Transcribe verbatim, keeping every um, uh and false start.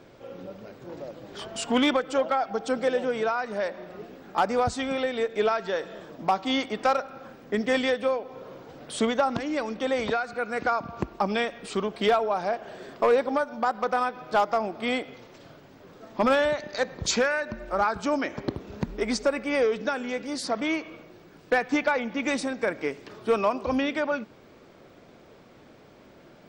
स्कूली बच्चों का बच्चों के लिए जो इलाज है, आदिवासियों के लिए इलाज है, बाकी इतर इनके लिए जो सुविधा नहीं है उनके लिए इलाज करने का हमने शुरू किया हुआ है। और एक मैं बात बताना चाहता हूं कि हमने एक छह राज्यों में एक इस तरह की योजना ली है कि सभी पैथी का इंटीग्रेशन करके जो नॉन कम्युनिकेबल